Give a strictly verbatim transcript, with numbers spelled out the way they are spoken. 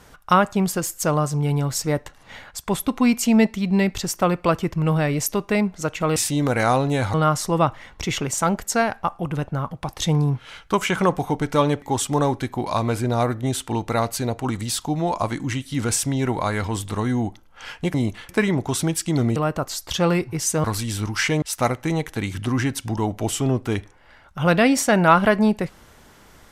A tím se zcela změnil svět. S postupujícími týdny přestaly platit mnohé jistoty, začaly sím reálně halná slova, přišly sankce a odvetná opatření. To všechno pochopitelně kosmonautiku a mezinárodní spolupráci na poli výzkumu a využití vesmíru a jeho zdrojů. Některým kosmickým mít létat střely i sil hrozí zrušení, starty některých družic budou posunuty. Hledají se náhradní technologie.